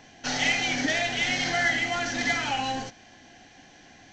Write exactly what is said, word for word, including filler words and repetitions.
Any pit, anywhere he wants to go.